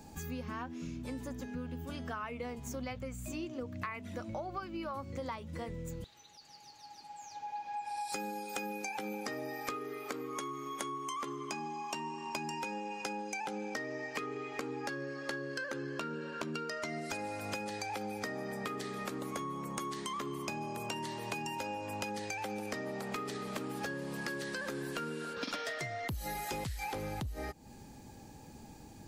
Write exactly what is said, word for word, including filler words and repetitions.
we have in such a beautiful garden. So let us see, look at the overview of the lichens.